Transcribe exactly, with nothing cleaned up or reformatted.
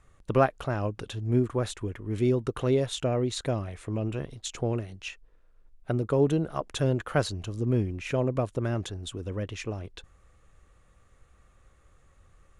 The black cloud that had moved westward revealed the clear, starry sky from under its torn edge, and the golden, upturned crescent of the moon shone above the mountains with a reddish light.